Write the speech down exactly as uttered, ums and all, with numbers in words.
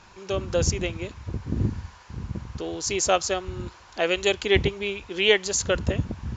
तो हम दस ही देंगे। तो उसी हिसाब से हम एवेंजर की रेटिंग भी रीएडजस्ट करते हैं।